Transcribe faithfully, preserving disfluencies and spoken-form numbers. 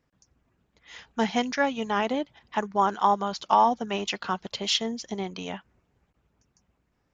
Mahindra United had won almost all the major competitions in India.